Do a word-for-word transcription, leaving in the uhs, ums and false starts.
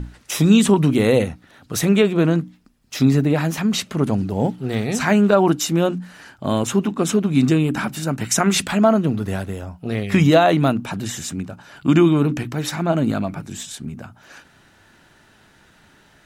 중위소득에 뭐 생계급여는 중위소득의 한 삼십 퍼센트 정도 네. 사 인 가구로 치면 어, 소득과 소득 인정이 다 합쳐서 한 백삼십팔만 원 정도 돼야 돼요. 네. 그 이하만 받을 수 있습니다. 의료급여는 백팔십사만 원 이하만 받을 수 있습니다.